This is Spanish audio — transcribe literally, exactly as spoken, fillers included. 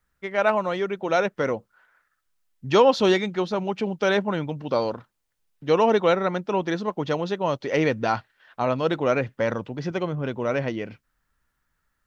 qué carajo no hay auriculares, pero yo soy alguien que usa mucho un teléfono y un computador. Yo los auriculares realmente los utilizo para escuchar música cuando estoy. Ay, verdad. Hablando de auriculares, perro, ¿tú qué hiciste con mis auriculares ayer?